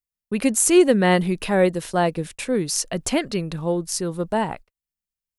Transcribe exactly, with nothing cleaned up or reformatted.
We could see the man who carried the flag of truce attempting to hold Silva back.